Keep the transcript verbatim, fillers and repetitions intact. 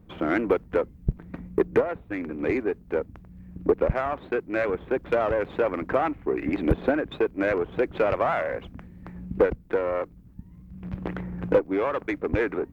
concerned, but uh, it does seem to me that uh, with the House sitting there with six out of their seven conferees, and the Senate sitting there with six out of ours, that uh, that we ought to be permitted